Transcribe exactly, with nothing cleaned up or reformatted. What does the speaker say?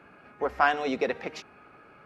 where finally you get a picture